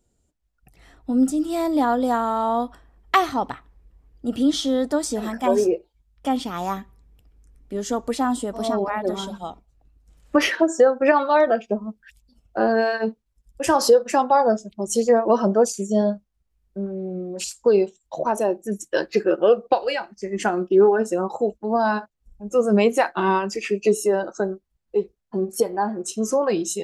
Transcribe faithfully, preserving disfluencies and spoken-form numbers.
我们今天聊聊爱好吧。你平时都喜欢干可以。干啥呀？比如说不上学、不哦，上班我喜欢的时候。不上学不上班儿的时候，呃，不上学不上班儿的时候，其实我很多时间，嗯，是会花在自己的这个保养身上，比如我喜欢护肤啊，做做美甲啊，就是这些很诶很简单、很轻松的一些